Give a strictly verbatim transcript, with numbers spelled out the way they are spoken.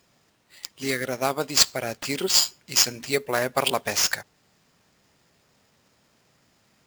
Li agradava disparar tirs i sentia plaer per la pesca.